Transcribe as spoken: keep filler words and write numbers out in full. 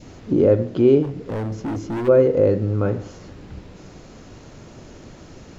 E M K M C C Y and MICE